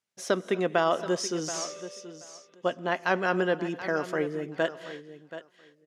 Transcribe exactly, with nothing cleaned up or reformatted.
something about this is what I'm I'm going to be paraphrasing, but